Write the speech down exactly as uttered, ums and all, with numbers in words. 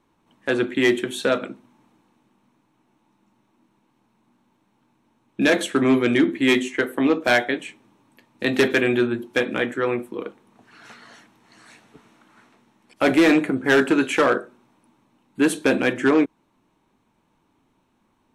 has a pH of seven. Next, remove a new pH strip from the package and dip it into the bentonite drilling fluid. Again, compared to the chart, this bentonite drilling